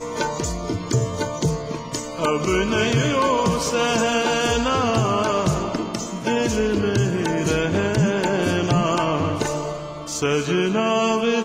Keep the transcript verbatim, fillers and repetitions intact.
अब नहीं सहना, दिल में रहना सजना।